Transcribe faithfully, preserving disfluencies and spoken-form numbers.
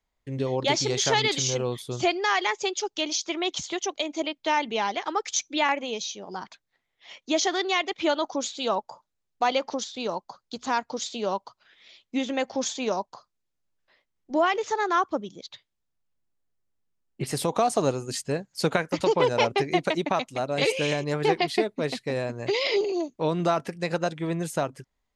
Şimdi Ya oradaki şimdi yaşam şöyle biçimleri düşün. olsun. Senin ailen seni çok geliştirmek istiyor. Çok entelektüel bir aile ama küçük bir yerde yaşıyorlar. Yaşadığın yerde piyano kursu yok. Bale kursu yok. Gitar kursu yok. Yüzme kursu yok. Bu aile sana ne yapabilir? İşte sokağa salarız işte. Sokakta top oynar artık. İp, ip atlar. Ha işte yani yapacak bir şey yok başka yani. Onu da artık ne kadar güvenirse artık.